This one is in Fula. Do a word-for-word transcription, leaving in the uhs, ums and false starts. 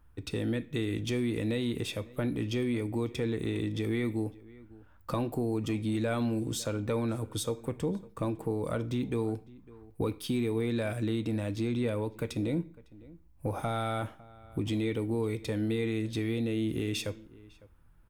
e temeɗɗe jowi e nayi e shappanɗe jowi e gotel e jewego kanko jogi laamu Sardauna ku Sokoto kanko ardiɗo wakkire wayla leydi Nigeria wakkati nden o ha ujunere goo e temmere jewenayi e shap